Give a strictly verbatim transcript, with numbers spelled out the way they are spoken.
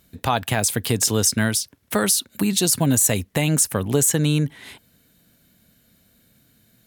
Podcast for Kids listeners, first, we just want to say thanks for listening.